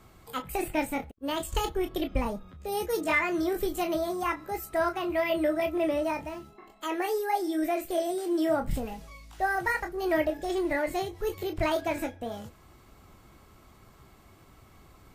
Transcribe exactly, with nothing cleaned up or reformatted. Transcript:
Access कर सकते। Next है क्विक रिप्लाई। तो ये कोई ज्यादा न्यू फीचर नहीं है, ये आपको स्टॉक एंड्रॉइड नोगेट में मिल जाता है। M I you I users के लिए ये न्यू ऑप्शन है। तो अब आप अपने नोटिफिकेशन ड्रॉअर से क्विक रिप्लाई कर सकते हैं।